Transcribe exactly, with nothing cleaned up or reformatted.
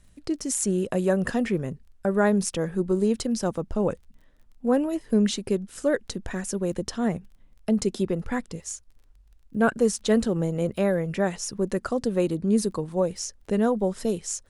to see a young countryman, a rhymester who believed himself a poet, one with whom she could flirt to pass away the time, and to keep in practice. Not this gentleman in air and dress, with the cultivated musical voice, the noble face,